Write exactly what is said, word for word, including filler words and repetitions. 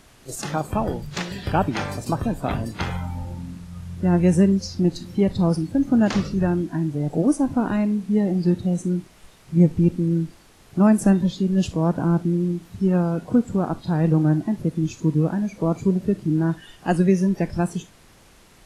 S K V. Gabi, was macht dein Verein? Ja, wir sind mit viertausendfünfhundert Mitgliedern ein sehr großer Verein hier in Südhessen. Wir bieten neunzehn verschiedene Sportarten, vier Kulturabteilungen, ein Fitnessstudio, eine Sportschule für Kinder. Also wir sind der klassische